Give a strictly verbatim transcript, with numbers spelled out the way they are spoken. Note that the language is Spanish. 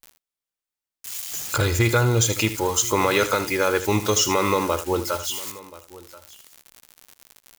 Califican los equipos con mayor cantidad de puntos sumando ambas vueltas.